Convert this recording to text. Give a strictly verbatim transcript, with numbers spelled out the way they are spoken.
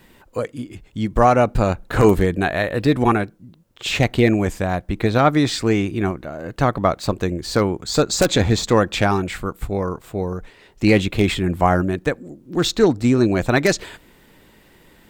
You brought up uh, COVID, and I, I did want to check in with that because obviously, you know, talk about something so, so such a historic challenge for, for, for the education environment that we're still dealing with. And I guess